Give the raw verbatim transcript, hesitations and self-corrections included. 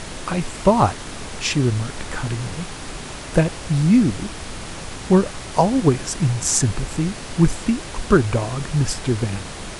I thought," she remarked cuttingly, "that you were always in sympathy with the upper dog, Mister Van